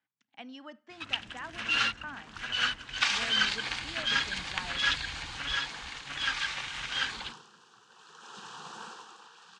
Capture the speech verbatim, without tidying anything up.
And you would think that that would be a time where you would feel this anxiety.